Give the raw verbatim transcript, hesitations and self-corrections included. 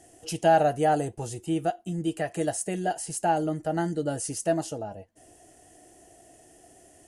Velocità radiale positiva indica che la stella si sta allontanando dal sistema solare.